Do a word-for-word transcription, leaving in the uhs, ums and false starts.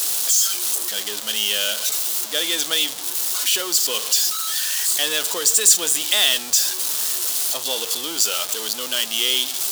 Gotta get as many, uh, gotta get as many shows booked. And then, of course, this was the end of Lollapalooza. There was no ninety-eight.